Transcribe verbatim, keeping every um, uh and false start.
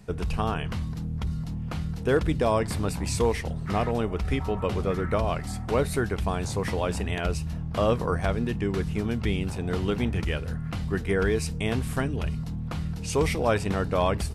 of the time. Therapy dogs must be social, not only with people but with other dogs. Webster defines socializing as of or having to do with human beings and their living together, gregarious and friendly. Socializing our dogs